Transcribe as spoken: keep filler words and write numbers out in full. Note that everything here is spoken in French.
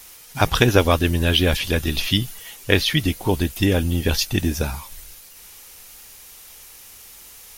Après avoir déménagé à Philadelphie, elle suit des cours d'été à l'Université des Arts.